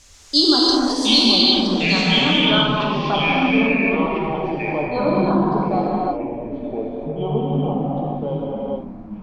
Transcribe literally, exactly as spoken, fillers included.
ఈ మధ్య ఎవరు చెప్పారు?